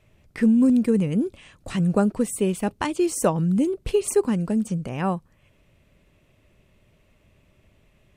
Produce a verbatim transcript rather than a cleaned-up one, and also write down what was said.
금문교는 관광 코스에서 빠질 수 없는 필수 관광지인데요.